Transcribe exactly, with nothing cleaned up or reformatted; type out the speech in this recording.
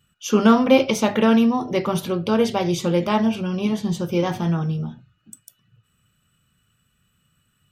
Su nombre es acrónimo de Constructores Vallisoletanos Reunidos en Sociedad Anónima.